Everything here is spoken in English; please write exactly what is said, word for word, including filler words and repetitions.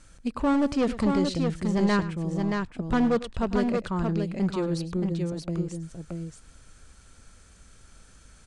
Equality of conditions is a natural law upon which public economy and jurisprudence are based.